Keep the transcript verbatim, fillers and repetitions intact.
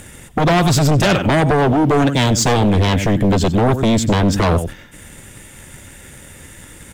With offices in Dedham, Marlboro, Woburn, and Salem, New Hampshire, you can visit Northeast Men's Health.